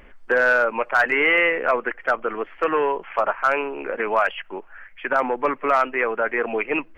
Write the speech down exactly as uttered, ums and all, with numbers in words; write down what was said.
د مطالعې او د کتاب د لوستلو فرهنګ رواج کو چې دا موبل پلان دی او دا ډېر مهم